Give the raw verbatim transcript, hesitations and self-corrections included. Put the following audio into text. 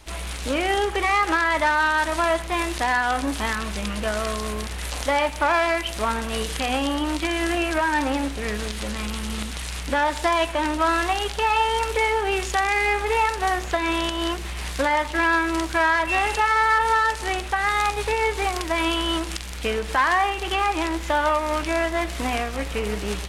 You could have my daughter worth ten thousand pounds in gold. The first one he came to, he run him through the main. The second one he came to, he served him the same. Let's run, cried the gal, once we find it is in vain to fight against a soldier that's never to be